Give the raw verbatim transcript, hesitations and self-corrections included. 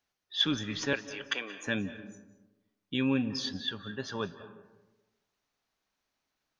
s udlis ara d-yeqqimen tameddit i win nessensu fell-as wadda.